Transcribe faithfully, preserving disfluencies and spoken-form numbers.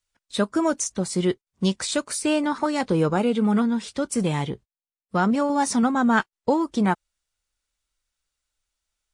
食物とする肉食性のホヤと呼ばれるものの一つである。和名はそのまま大きな